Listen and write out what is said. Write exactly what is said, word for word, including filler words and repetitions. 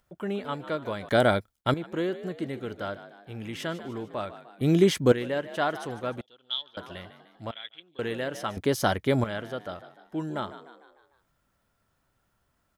कोंकणी आमकां गोंयकाराक, आमी प्रयत्न कितें करतात, इंग्लिशान उलोवपाक, इंग्लीश बरयल्यार चार चौगां भितर नांव जातलें, मराठीन बरयल्यार सामकें सारकें म्हळ्यार जाता, पूण ना.